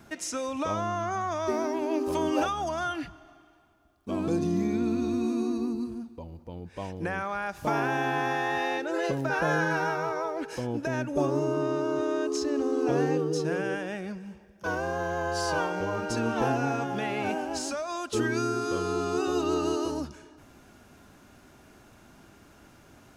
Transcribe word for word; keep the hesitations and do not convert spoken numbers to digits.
It's so long for no one but you. Now I finally found that once in a lifetime someone to love me so true.